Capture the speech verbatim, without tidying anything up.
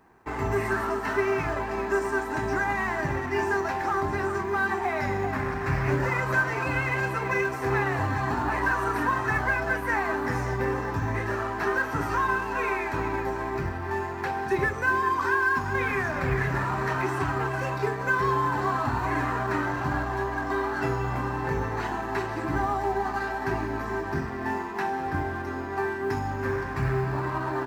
This is the fear, this is the dread, these are the contents of my head, and these are the years that we've spent, and this is what they represent, and this is how I feel. Do you know how I feel? You said, I think you know how I feel. I don't think you know what I feel.